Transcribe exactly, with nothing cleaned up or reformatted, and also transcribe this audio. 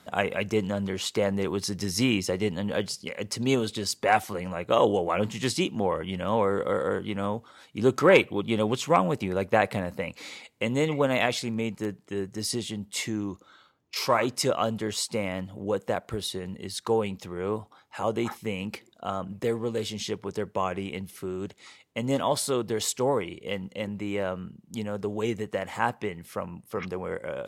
I, I didn't understand that it was a disease. I didn't. I just, yeah, to me, it was just baffling. Like, oh, well, why don't you just eat more? You know, or, or, or you know, you look great. Well, you know, what's wrong with you? Like that kind of thing. And then when I actually made the the decision to try to understand what that person is going through, how they think, um, their relationship with their body and food, and then also their story and and the um, you know, the way that that happened from from the where uh,